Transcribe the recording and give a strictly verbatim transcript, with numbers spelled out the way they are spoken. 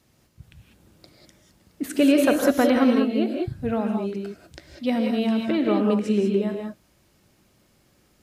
इसके लिए सबसे पहले हम लेंगे रॉ मिल्क। ये हमने यहाँ पे रॉ मिल्क ले लिया।